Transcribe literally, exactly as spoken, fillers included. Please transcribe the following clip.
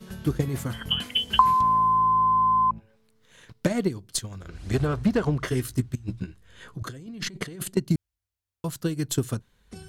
durch eine Verhandlung. Beide Optionen werden aber wiederum Kräfte binden. Ukrainische Kräfte, die Aufträge zur Verteidigung